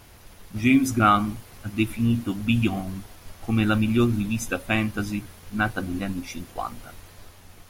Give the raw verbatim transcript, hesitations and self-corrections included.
James Gunn ha definito "Beyond" come la miglior rivista fantasy nata negli anni cinquanta.